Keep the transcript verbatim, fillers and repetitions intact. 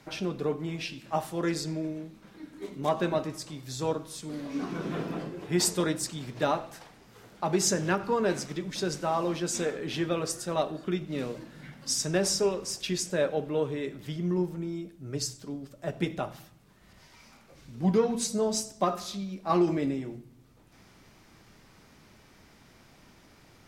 Ačno drobnějších aforismů, matematických vzorců, historických dat, aby se nakonec, kdy už se zdálo, že se živel zcela uklidnil, snesl z čisté oblohy výmluvný mistrův epitaf. Budoucnost patří aluminiu.